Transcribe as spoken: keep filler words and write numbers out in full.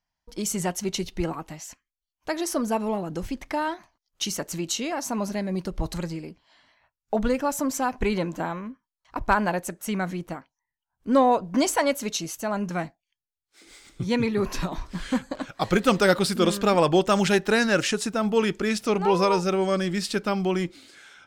ísť si zacvičiť pilates. Takže som zavolala do fitka, či sa cvičí a samozrejme mi to potvrdili. Obliekla som sa, prídem tam a pán na recepcii ma víta. No, dnes sa necvičí, ste len dve. Je mi ľúto. A pritom, tak ako si to rozprávala, bol tam už aj tréner, všetci tam boli, priestor no. bol zarezervovaný, vy ste tam boli.